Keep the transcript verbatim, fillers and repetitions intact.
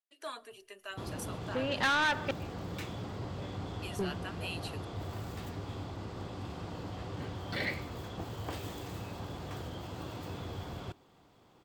tanto de tentar não ser assaltado. Sim, ah, porque... Exatamente.